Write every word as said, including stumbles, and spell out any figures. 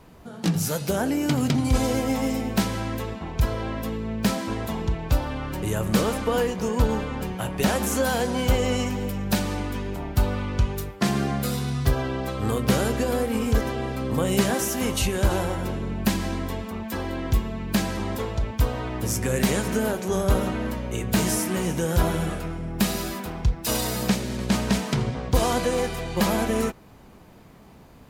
За далью дней я вновь пойду опять за ней, но догорит моя свеча, сгорев дотла и без следа. Падает, падает